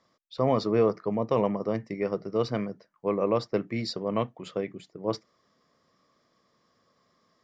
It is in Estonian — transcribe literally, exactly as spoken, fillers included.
Samas võivad ka madalamad antikehade tasemed olla lastel piisava nakkushaiguste vastase kaitse tagamiseks.